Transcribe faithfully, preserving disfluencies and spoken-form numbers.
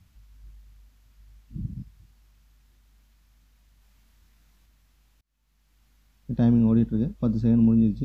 Timing ஓடிட்டு இருக்கு. பத்து செகண்ட் முடிஞ்சிருச்சு.